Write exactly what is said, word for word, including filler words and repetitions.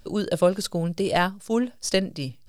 ud af folkeskolen, det er fuldstændig